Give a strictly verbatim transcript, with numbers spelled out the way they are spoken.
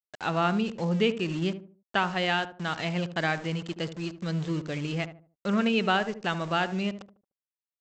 अवामी ओहदे के लिए ताहयात नाअहल करार देने की तजवीज़ मंजूर कर ली है। उन्होंने ये बात इस्लामाबाद में